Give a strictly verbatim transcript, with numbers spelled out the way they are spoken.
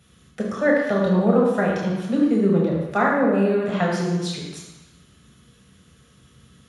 The clerk felt a mortal fright and flew through the window, far away over the houses and streets.